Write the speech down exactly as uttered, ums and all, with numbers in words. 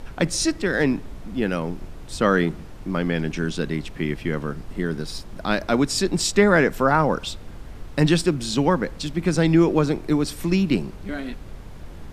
I'd sit there and, you know, sorry, my managers at H P, if you ever hear this, I, I would sit and stare at it for hours and just absorb it, just because I knew it wasn't, it was fleeting. Right.